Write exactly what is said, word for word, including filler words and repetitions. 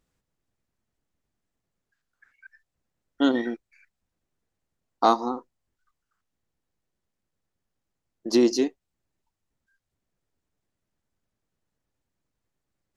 हम्म हम्म, हाँ हाँ। जी जी।